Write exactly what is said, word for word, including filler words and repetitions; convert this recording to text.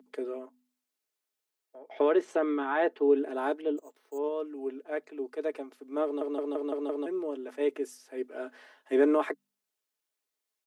كده. حوار السماعات والألعاب للأطفال والأكل وكده كان في دماغنا مهم ولا فاكس؟ هيبقى هيبقى إن هو حاجة